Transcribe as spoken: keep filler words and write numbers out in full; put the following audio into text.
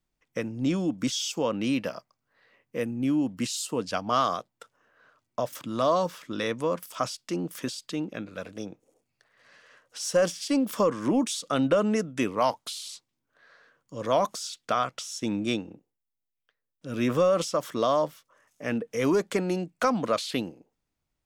a new Vishwa Nida, a new Vishwa Jamaat of love, labor, fasting, feasting and learning, searching for roots underneath the rocks. Rocks start singing. Rivers of love and awakening come rushing.